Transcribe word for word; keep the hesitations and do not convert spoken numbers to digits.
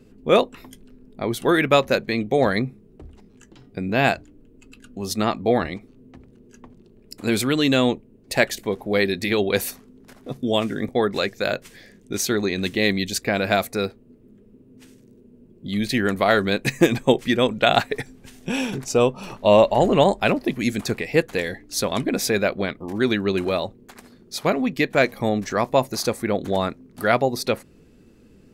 Well, I was worried about that being boring, and that was not boring. There's really no textbook way to deal with a wandering horde like that this early in the game. You just kind of have to use your environment and hope you don't die. So, uh, all in all, I don't think we even took a hit there. So I'm going to say that went really, really well. So why don't we get back home, drop off the stuff we don't want, grab all the stuff